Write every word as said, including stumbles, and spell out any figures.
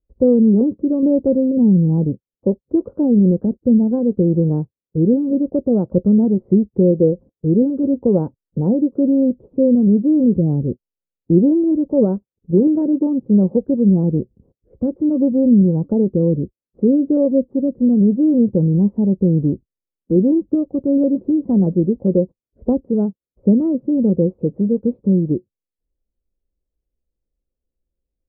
不当に よんキロメートル 以内にあり、北極海に向かって流れているが、ウルングル湖とは異なる水系で、ウルングル湖は内陸流域性の湖である。ウルングル湖はジュンガル盆地の北部にあり、二つの部分に分かれており、通常別々の湖とみなされている。ウルン島湖とより小さな自利湖で、二つは狭い水路で接続している。